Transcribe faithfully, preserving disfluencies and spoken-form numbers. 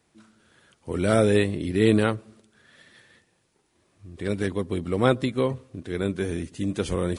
Olade, Irena, integrantes del cuerpo diplomático, integrantes de distintas organizaciones